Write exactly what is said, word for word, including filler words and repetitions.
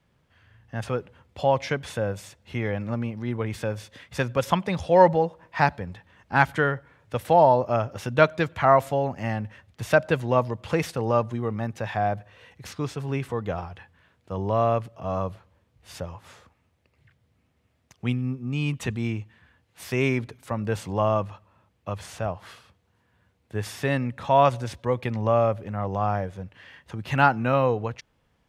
And that's what Paul Tripp says here, and let me read what he says. He says, but something horrible happened. After the fall, uh, a seductive, powerful, and deceptive love replaced the love we were meant to have exclusively for God, the love of self. We need to be saved from this love of self. This sin caused this broken love in our lives, and so we cannot know what